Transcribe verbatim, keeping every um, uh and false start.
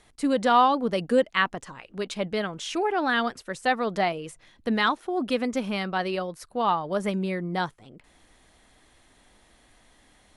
To a dog with a good appetite, which had been on short allowance for several days, the mouthful given to him by the old squaw was a mere nothing.